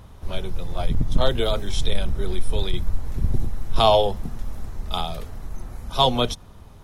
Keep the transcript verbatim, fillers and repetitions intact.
might have been like. It's hard to understand really fully how uh, how much